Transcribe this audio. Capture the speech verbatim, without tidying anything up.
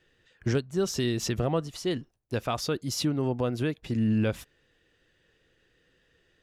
Je vais te dire, c'est, c'est vraiment difficile de faire ça ici au Nouveau-Brunswick, puis le